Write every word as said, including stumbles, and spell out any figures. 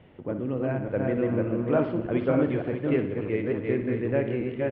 Cuando uno da también un plazo, habitualmente usted entiende, porque entenderá que